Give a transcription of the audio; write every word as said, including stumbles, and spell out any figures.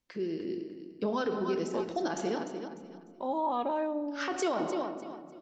그 영화를 보게 됐어요. 폰 아세요? 어, 알아요. 하지원.